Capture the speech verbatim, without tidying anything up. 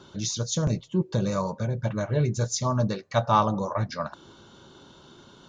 registrazione di tutte le opere per la realizzazione del catalogo regionale.